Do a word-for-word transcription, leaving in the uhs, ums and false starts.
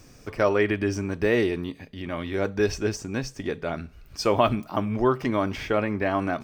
look how late it is in the day, and you, you know, you had this, this, and this to get done. So I'm I'm working on shutting down that